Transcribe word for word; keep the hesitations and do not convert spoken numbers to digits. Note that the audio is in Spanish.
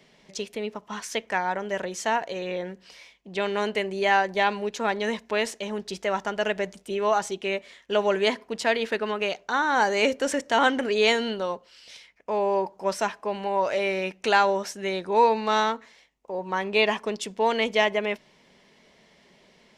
chiste, mis papás se cagaron de risa. Eh, yo no entendía, ya muchos años después, es un chiste bastante repetitivo, así que lo volví a escuchar y fue como que, ah, de esto se estaban riendo. O cosas como eh, clavos de goma o mangueras con chupones, ya, ya me